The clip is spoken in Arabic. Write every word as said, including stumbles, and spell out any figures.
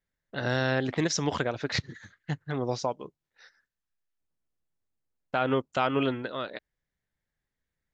آه الاتنين نفس المخرج على فكرة. الموضوع صعب أوي. بتاع نو- بتاع نولان.